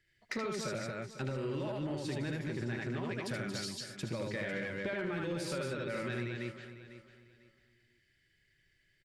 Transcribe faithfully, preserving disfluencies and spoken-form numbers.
closer and a lot more significant in economic terms to Bulgaria. Bear in mind also that there are many